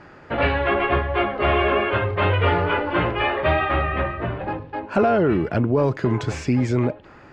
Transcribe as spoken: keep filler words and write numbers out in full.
Hello and welcome to season